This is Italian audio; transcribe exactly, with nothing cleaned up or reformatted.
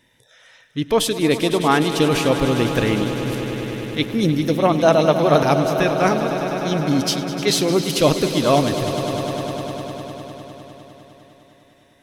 Vi posso dire che domani c'è lo sciopero dei treni e quindi dovrò andare al lavoro ad Amsterdam in bici, che sono diciotto chilometri.